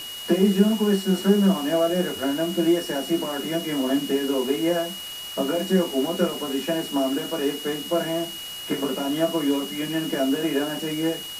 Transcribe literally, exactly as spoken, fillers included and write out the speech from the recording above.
तेईस जून को इस सिलसिले में होने वाले रेफरेंडम के लिए सियासी पार्टियों की मुहिम तेज हो गई है। अगरचे हुकूमत और अपोजिशन इस मामले पर एक पेज पर हैं कि बरतानिया को यूरोपीय यूनियन के अंदर ही रहना चाहिए,